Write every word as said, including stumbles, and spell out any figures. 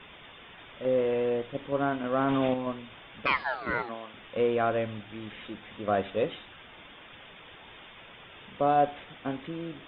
uh, Teporan Ranon Ranon A R M V six devices, but until